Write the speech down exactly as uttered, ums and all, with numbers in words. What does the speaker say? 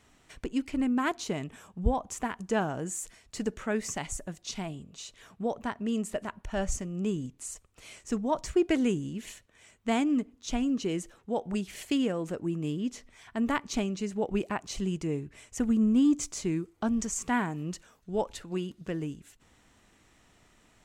But you can imagine what that does to the process of change, what that means that that person needs. So what we believe then changes what we feel that we need, and that changes what we actually do. So we need to understand what we believe.